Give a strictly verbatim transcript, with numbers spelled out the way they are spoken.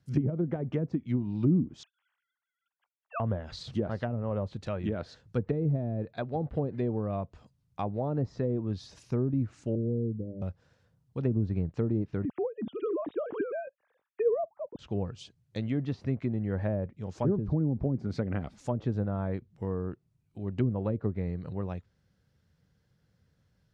the other guy gets it, you lose. Dumbass. Yes. Like, I don't know what else to tell you. Yes. But they had, at one point, they were up, I want to say it was thirty-four, to, what did they lose again? thirty-eight thirty-four. They were up a couple scores. And you're just thinking in your head, you know, Funches, they were twenty-one points in the second half. Funches and I were, were doing the Laker game, and we're like,